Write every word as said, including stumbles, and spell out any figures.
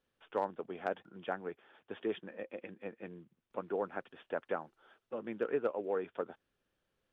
storm that we had in January, the station in, in, in Bundoran had to be stepped down. So, I mean, there is a worry for the